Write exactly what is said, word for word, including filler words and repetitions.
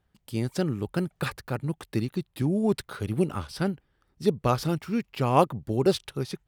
کینژن لوٗکن کتھ کرنُک طریقہٕ تیوٗت کھرٕوُن آسان ز باسان چھ ز چاک بورڈس ٹھٲسِکھ۔